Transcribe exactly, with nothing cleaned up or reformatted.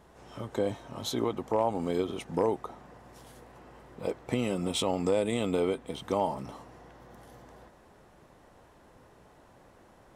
Okay, I see what the problem is. It's broke. That pin that's on that end of it is gone.